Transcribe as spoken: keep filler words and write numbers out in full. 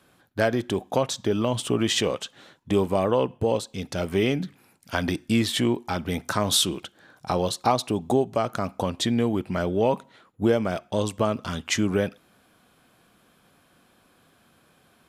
Daddy, to cut the long story short, the overall boss intervened and the issue had been cancelled. I was asked to go back and continue with my work where my husband and children